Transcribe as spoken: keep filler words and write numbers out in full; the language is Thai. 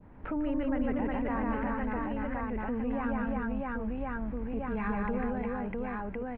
พรุ่งนี้เป็นวันหยุดราชการนะคะอาจารย์หยุดดูหรือยังหรือยังหรือยังหรือยังยาวด้วยยาวด้วย